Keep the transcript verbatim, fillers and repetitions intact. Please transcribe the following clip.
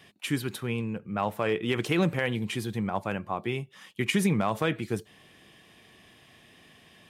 choose between Malphite. You have a Caitlyn pair and you can choose between Malphite and Poppy. You're choosing Malphite because